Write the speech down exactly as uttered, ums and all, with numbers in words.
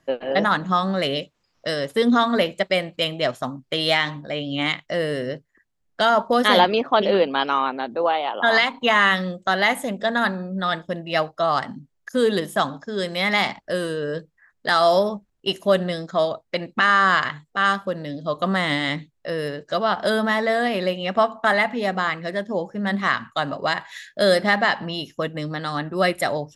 เก็นอนออห้องเล็กเออซึ่งห้องเล็กจะเป็นเตียงเดี่ยวสองเตียงอะไรอย่างเงี้ยเออก็พวกเซนอ่ะแล้วมีคนอื่นมานอนนะด้วยอ่ะเหรอตอนแรกยังตอนแรกเซนก็นอนนอนคนเดียวก่อนคืนหรือสองคืนเนี่ยแหละเออแล้วอีกคนหนึ่งเขาเป็นป้าป้าคนหนึ่งเขาก็มาเออก็บอกเออมาเลยอะไรเงี้ยเพราะตอนแรกพยาบาลเขาจะโทรขึ้นมาถามก่อนบอกว่าเออถ้าแบบมีอีกคนหนึ่งมานอนด้วยจะโอเค